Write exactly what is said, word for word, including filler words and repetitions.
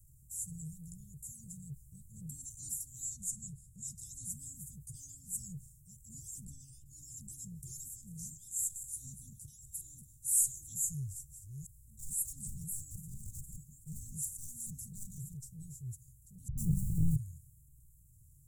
So we have the little things, and we, we do the Easter eggs, and you make all these wonderful colors, and, and you want to go out and you want to get a beautiful dress so you can come to services. Those things are wonderful. It brings family together through traditions. Traditions